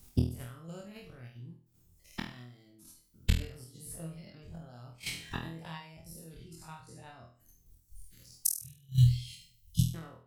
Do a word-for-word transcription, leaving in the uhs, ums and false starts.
download my brain and it was just go hit my pillow. And the guy, so he talked about, you know,